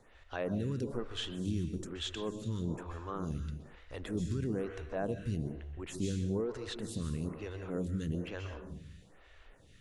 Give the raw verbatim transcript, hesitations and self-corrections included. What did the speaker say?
I had no other purpose in view but to restore calm to her mind, and to obliterate the bad opinion which the unworthy Stefani had given her of men in general.